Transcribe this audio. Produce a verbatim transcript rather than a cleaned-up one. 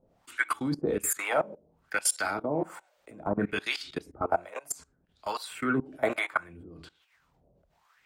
Ich begrüße es sehr, dass darauf in einem Bericht des Parlaments ausführlich eingegangen wird.